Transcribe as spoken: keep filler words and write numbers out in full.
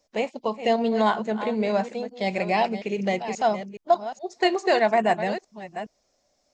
Pensa, pô, tem um menino lá, tem um primo meu assim, que é agregado, que ele bebe, que só. Não, uns tempos teus, na verdade, né?